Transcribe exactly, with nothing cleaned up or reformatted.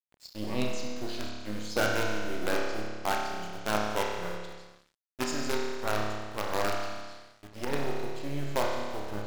The A N C pushes through seven related items without block notice. This is a round of priorities. The D A will continue fighting for